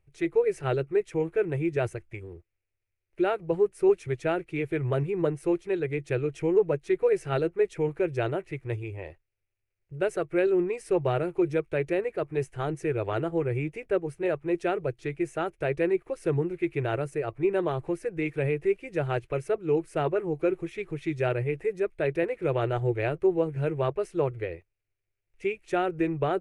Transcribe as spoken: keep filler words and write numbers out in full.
बच्चे को इस हालत में छोड़कर नहीं जा सकती हूँ। क्लार्क बहुत सोच विचार किए फिर मन ही मन सोचने लगे, चलो छोड़ो, बच्चे को इस हालत में छोड़कर जाना ठीक नहीं है। दस अप्रैल उन्नीस सौ बारह को जब टाइटैनिक अपने स्थान से रवाना हो रही थी तब उसने अपने चार बच्चे के साथ टाइटैनिक को समुद्र के किनारा से अपनी नम आंखों से देख रहे थे कि जहाज पर सब लोग साबर होकर खुशी खुशी जा रहे थे। जब टाइटैनिक रवाना हो गया तो वह घर वापस लौट गए। ठीक चार दिन बाद